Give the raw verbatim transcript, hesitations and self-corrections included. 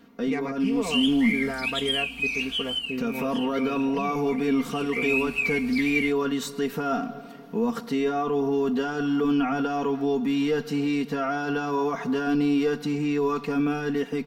llamativo la variedad de películas que vimos. تفرد الله بالخلق والتدبير والاصطفاء واختياره دال على ربوبيته تعالى ووحدانيته وكمال حكمته